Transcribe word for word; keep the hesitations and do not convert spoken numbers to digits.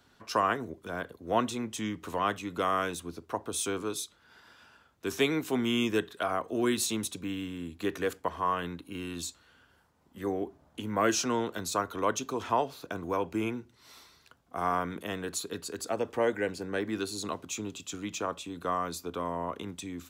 trying, uh, wanting to provide you guys with a proper service. The thing for me that uh, always seems to be get left behind is your emotional and psychological health and well-being. Um, and it's, it's, it's other programs, and maybe this is an opportunity to reach out to you guys that are into